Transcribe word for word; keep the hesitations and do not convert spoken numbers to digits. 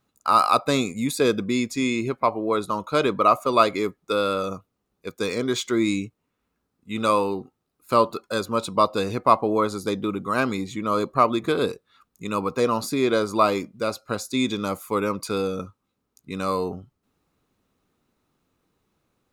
I, I think you said the B E T Hip Hop Awards don't cut it, but I feel like if the if the industry, you know, felt as much about the Hip Hop Awards as they do the Grammys, you know, it probably could, you know, but they don't see it as like that's prestige enough for them to, you know.